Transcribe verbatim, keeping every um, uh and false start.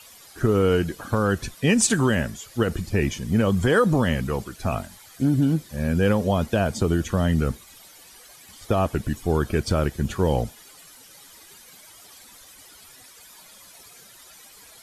could hurt Instagram's reputation, you know, their brand over time. Mm-hmm. And they don't want that, so they're trying to stop it before it gets out of control.